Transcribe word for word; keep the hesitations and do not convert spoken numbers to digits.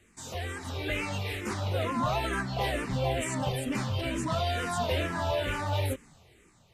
Let's make